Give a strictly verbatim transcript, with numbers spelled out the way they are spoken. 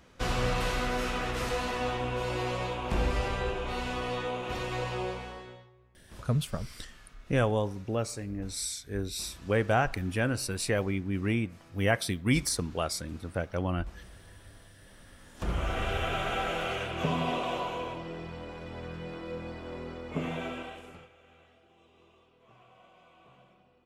Comes from. Yeah, well, the blessing is is way back in Genesis. Yeah, we, we read, we actually read some blessings. In fact, I want to...